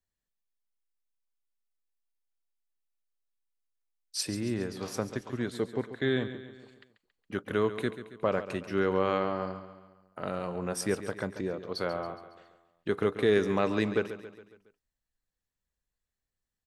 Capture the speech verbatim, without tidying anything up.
Sí, es bastante curioso porque yo creo que para que llueva a una cierta cantidad, o sea, yo creo que es más la inversión.